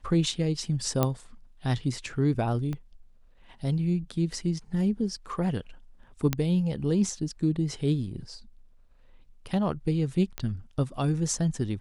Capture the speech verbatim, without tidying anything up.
appreciates himself at his true value, and who gives his neighbors credit for being at least as good as he is, cannot be a victim of oversensitive